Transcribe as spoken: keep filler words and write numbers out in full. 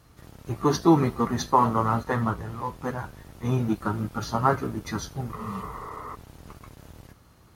I costumi corrispondono al tema dell'opera e indicano il personaggio di ciascun ruolo.